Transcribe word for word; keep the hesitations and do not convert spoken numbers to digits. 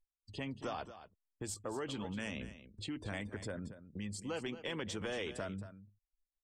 King Tut. His original name, Tutankhaten, means living image of Aten.